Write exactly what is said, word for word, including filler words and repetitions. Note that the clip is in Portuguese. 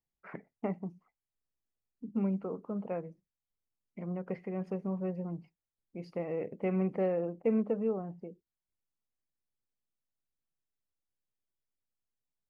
Muito pelo contrário. É melhor que as crianças não vejam isto. Isto é, tem muita, tem muita violência.